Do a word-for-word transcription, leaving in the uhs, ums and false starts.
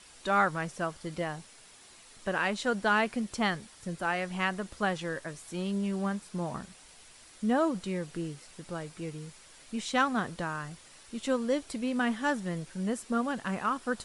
starve myself to death. But I shall die content, since I have had the pleasure of seeing you once more." "No, dear Beast," replied Beauty, "you shall not die. You shall live to be my husband. From this moment I offer to